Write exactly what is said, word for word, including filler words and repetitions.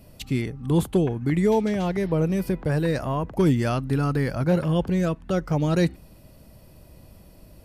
दोस्तों वीडियो में आगे बढ़ने से पहले आपको याद दिला दे, अगर आपने अब तक हमारे